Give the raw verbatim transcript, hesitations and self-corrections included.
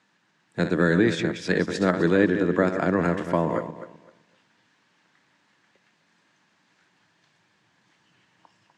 At the very least, you have to say, if it's not related to the breath, I don't have to follow it.